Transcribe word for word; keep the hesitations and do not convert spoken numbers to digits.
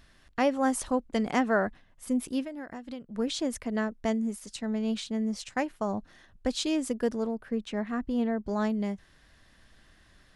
I have less hope than ever, since even her evident wishes could not bend his determination in this trifle, but she is a good little creature, happy in her blindness.